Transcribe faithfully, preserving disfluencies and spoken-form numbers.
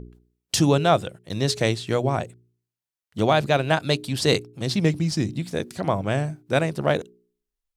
to another. In this case, your wife. Your wife got to not make you sick. Man, she make me sick. You can say, come on, man. That ain't the right.